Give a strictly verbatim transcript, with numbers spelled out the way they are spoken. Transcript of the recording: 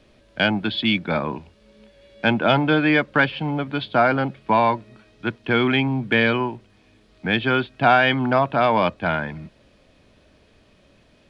and the seagull, and under the oppression of the silent fog, the tolling bell measures time not our time.